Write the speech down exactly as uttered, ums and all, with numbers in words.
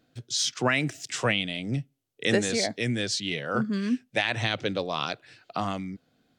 strength training in this, this year. in this year. Mm-hmm. That happened a lot. Um,